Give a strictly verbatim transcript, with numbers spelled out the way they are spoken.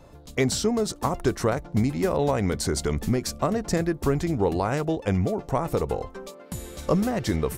Ensuma's OptiTrack media alignment system makes unattended printing reliable and more profitable. Imagine the